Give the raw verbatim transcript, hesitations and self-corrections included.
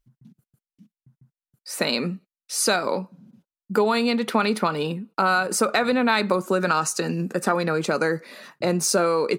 Same. So, going into twenty twenty, uh, so Evan and I both live in Austin. That's how we know each other. And so it